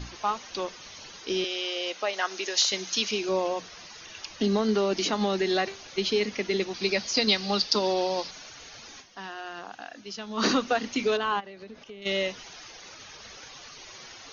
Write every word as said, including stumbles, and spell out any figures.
fatto. E poi in ambito scientifico il mondo, diciamo, della ricerca e delle pubblicazioni è molto eh, diciamo particolare, perché